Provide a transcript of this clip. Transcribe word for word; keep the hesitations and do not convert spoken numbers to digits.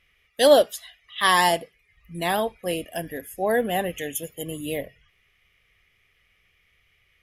Phillips had now played under four managers within a year.